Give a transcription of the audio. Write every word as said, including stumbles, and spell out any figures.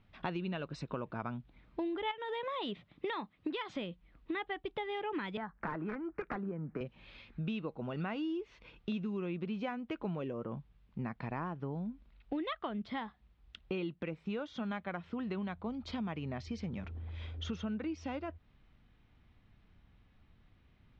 Adivina lo que se colocaban. ¿Un grano de maíz? No, ya sé. Una pepita de oro maya. Caliente, caliente. Vivo como el maíz y duro y brillante como el oro. Nacarado. Una concha. El precioso nácar azul de una concha marina, sí señor. Su sonrisa era